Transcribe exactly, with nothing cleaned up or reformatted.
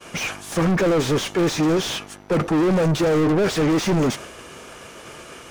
fan que les espècies per poder menjar herba segueixin les